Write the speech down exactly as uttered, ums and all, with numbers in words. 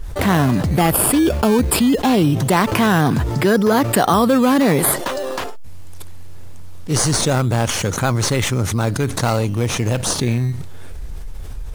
com. That's C O T A dot com. Good luck to all the runners. This is John Batchelor. Conversation with my good colleague Richard Epstein.